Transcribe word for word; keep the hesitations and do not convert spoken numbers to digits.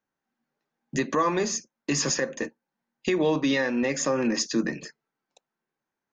The promise is accepted: he will be an excellent student.